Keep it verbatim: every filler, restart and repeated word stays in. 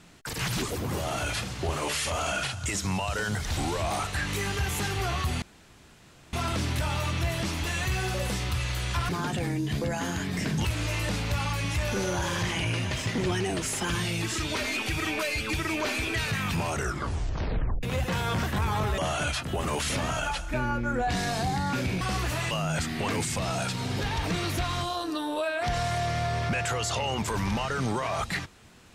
Live one oh five is modern rock. Modern rock. Live one oh five. Modern. Live one oh five. Live one oh five. Metro's home for modern rock.